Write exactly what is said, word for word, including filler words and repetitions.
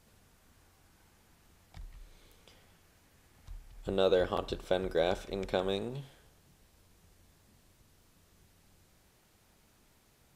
Another Haunted Fen graph incoming.